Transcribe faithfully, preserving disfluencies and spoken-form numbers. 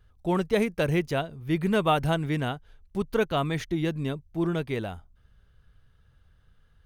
कोणत्याही तऱ्हेच्या विघ्नबाधांविना पुत्रकामेष्टि यज्ञ पूर्ण केला.